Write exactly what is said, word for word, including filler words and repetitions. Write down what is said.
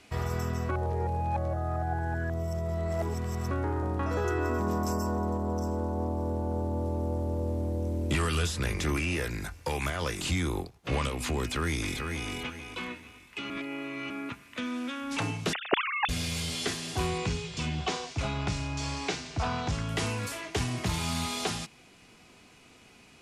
You're listening to Ian O'Malley, Q one oh four point three.